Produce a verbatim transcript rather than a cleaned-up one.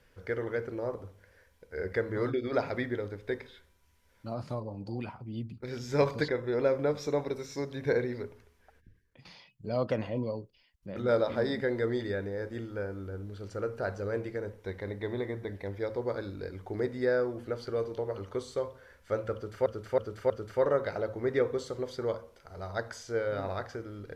فاكره لغايه النهارده. آه، كان بيقول له اه. دول حبيبي لو تفتكر. لا طبعا دول حبيبي. بالظبط، كان بيقولها بنفس نبره الصوت دي تقريبا. لا هو كان حلو قوي. لا لا لا، حقيقي ال... كان جميل يعني. هي دي ال- ال- المسلسلات بتاعت زمان دي كانت كانت جميلة جدا. كان فيها طابع ال- الكوميديا وفي نفس الوقت طابع القصة. فانت بتتفرج تتفرج تتفرج تتفرج على كوميديا وقصة في نفس الوقت، على عكس على عكس